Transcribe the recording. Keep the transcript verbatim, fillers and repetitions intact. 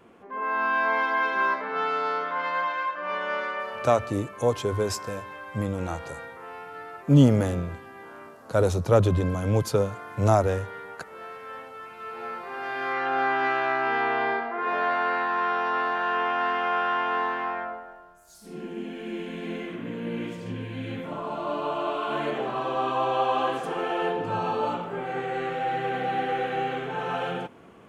Tati, o ce veste minunată! Nimeni care să trage din maimuță n-are